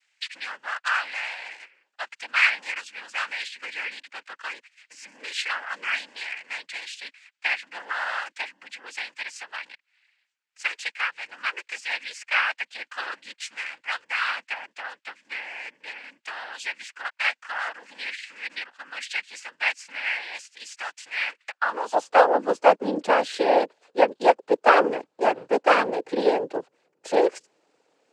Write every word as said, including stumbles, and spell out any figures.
ale optymalnie rozwiązane, jeśli chodzi o liczbę pokoi z myślą o najmie najczęściej też było, też budziło zainteresowanie. Co ciekawe, no mamy te zjawiska takie ekologiczne, prawda, to, to, to, to zjawisko eko również w nieruchomościach jest obecne, jest istotne. Ono zostało w ostatnim czasie, jak, jak pytamy, jak pytamy klientów, czy